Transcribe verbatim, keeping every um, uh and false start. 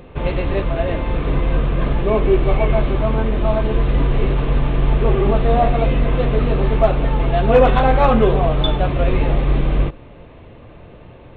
Yok, estamos Yo, pero vos te vas a la siguiente experiencia, ¿qué pasa? ¿La puede bajar acá o no? No, no está prohibido.